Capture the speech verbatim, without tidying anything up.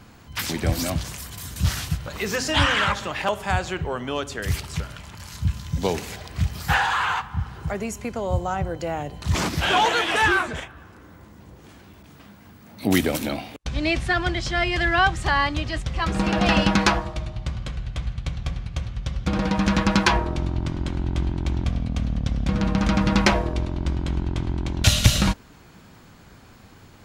We don't know. Is this an international health hazard or a military concern? Both. Are these people alive or dead? Hold them down! We don't know. You need someone to show you the ropes, huh? And you just come see me.